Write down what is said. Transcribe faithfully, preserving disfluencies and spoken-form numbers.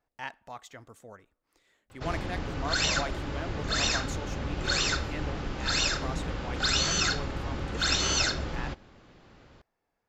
at boxjumper forty. If you want to connect with Mark at Y Q M, look him up on social media. You can handle at CrossFit Y Q M or the competition at